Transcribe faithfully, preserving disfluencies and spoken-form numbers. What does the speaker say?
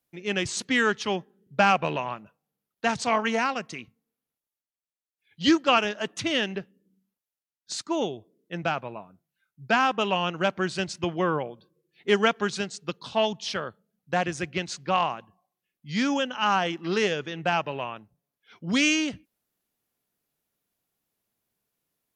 in a spiritual Babylon. That's our reality. You've got to attend school in Babylon. Babylon represents the world. It represents the culture that is against God. You and I live in Babylon. We